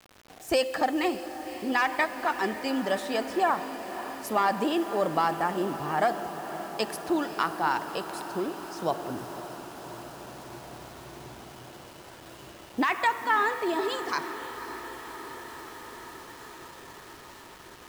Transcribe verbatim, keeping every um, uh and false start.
शेखर ने नाटक का अंतिम दृश्य था स्वाधीन और बाधाहीन भारत, एक स्थूल आकार, एक स्थूल स्वप्न। नाटक का अंत यही था।